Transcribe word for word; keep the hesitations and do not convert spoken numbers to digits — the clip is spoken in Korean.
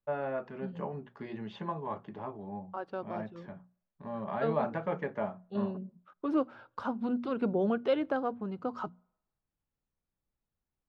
들은 음. 조금 그게 좀 심한 것 같기도 하고. 맞아, 아, 맞아. 참. 어, 아유, 그리고 안타깝겠다. 어. 음. 그래서 가 문 또 이렇게 멍을 때리다가 보니까 갑